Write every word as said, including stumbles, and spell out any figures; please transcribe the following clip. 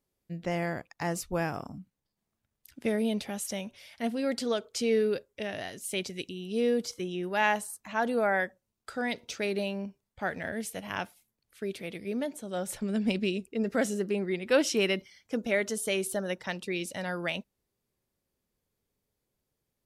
there as well. Very interesting. And if we were to look to, uh, say, to the E U, to the U S, how do our current trading partners that have free trade agreements, although some of them may be in the process of being renegotiated, compared to, say, some of the countries and our rank